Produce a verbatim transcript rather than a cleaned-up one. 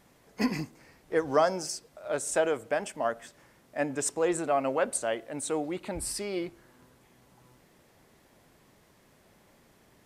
it runs a set of benchmarks and displays it on a website. And so we can see